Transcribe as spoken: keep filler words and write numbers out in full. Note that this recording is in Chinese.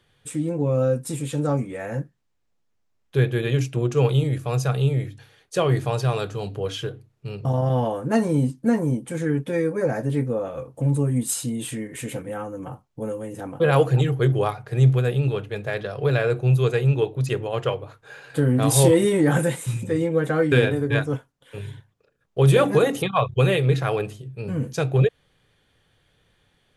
去英国继续深造语言。对对对，就是读这种英语方向、英语教育方向的这种博士。嗯。哦，那你那你就是对未来的这个工作预期是是什么样的吗？我能问一下吗？未来我肯定是回国啊，肯定不会在英国这边待着。未来的工作在英国估计也不好找吧。就是你然后，学英语，然后在在嗯，英国找语言对对，类的工作。嗯，我觉对，得国那内挺好的，国内没啥问题。嗯，嗯。像国内。